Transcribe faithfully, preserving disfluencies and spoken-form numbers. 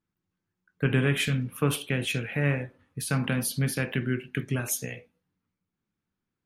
The direction "First catch your hare" is sometimes misattributed to Glasse.